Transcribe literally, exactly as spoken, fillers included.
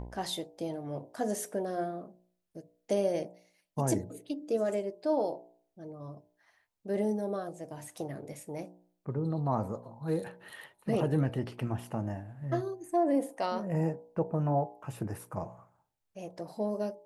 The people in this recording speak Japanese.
歌手っていうのも数少なくって、一番はい。好きって言われると、あの、ブルーノ・マーズが好きなんですね。ブルーノ・マーズ。え、それ初はい。めて聞きましたあね。あ、そうですえ、か。えーっと、この歌手ですか？えっと、邦楽